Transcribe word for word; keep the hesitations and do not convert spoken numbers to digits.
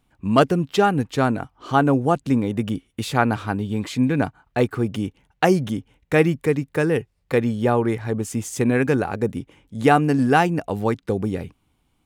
ꯃꯇꯝ ꯆꯥꯅ ꯆꯥꯅ ꯍꯥꯟꯅ ꯋꯥꯠꯂꯤꯉꯩꯗꯒꯤ ꯏꯁꯥꯅ ꯍꯥꯟꯅ ꯌꯦꯡꯁꯤꯟꯗꯨꯅ ꯑꯩꯈꯣꯏꯒꯤ ꯑꯩꯒꯤ ꯀꯔꯤ ꯀꯔꯤ ꯀꯂꯔ ꯀꯔꯤ ꯌꯥꯎꯔꯦ ꯍꯥꯏꯕꯁꯤ ꯁꯦꯟꯅꯔꯒ ꯂꯥꯛꯑꯒꯗꯤ ꯌꯥꯝꯅ ꯂꯥꯏꯅ ꯑꯚꯣꯏꯗ ꯇꯧꯕ ꯌꯥꯏ꯫